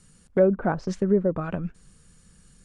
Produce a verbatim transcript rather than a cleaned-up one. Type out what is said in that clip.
Road crosses the river bottom.